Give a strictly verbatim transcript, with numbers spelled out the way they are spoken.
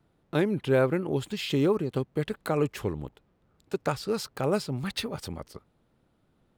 أمۍ ڈرایورن اوس نہٕ شیٚیو ریتو پیٹھٕ کلہٕ چھوٚلمت تہٕ تس ٲس کلس مچھ وژھمژٕ۔